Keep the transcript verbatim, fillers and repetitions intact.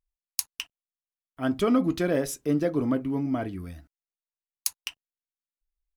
Antonio Guterres en jagoro maduong' mar U N.